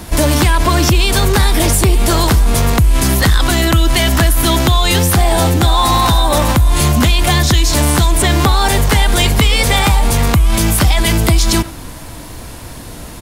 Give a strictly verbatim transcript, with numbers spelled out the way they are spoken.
То я поїду на край світу, заберу тебе з собою все одно. Не кажи, що сонце, море, теплий вітер, це не те, що